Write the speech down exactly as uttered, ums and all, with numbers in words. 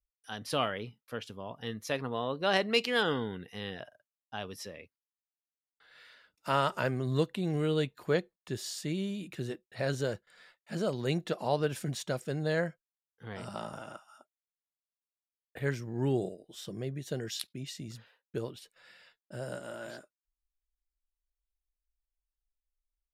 I'm sorry, first of all. And second of all, go ahead and make your own, uh, I would say. Uh, I'm looking really quick to see, because it has a has a link to all the different stuff in there. All right. Uh, here's rules. So maybe it's under species built. Uh,